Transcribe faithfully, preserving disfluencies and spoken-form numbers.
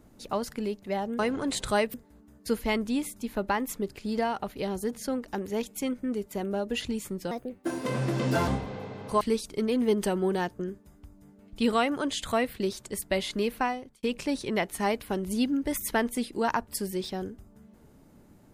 ausgelegt werden, räumen und sträuben, sofern dies die Verbandsmitglieder auf ihrer Sitzung am sechzehnten Dezember beschließen sollten. Pflicht in den Wintermonaten. Die Räum- und Streupflicht ist bei Schneefall täglich in der Zeit von sieben bis zwanzig Uhr abzusichern.